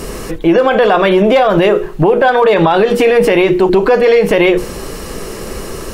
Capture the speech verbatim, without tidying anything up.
இது மட்டும் இல்லாமல் இந்தியா வந்து பூட்டானுடைய மகிழ்ச்சியிலும் சரி துக்கத்திலையும் சரி